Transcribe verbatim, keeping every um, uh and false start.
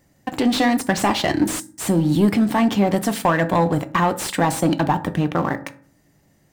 insurance for sessions so you can find care that's affordable without stressing about the paperwork.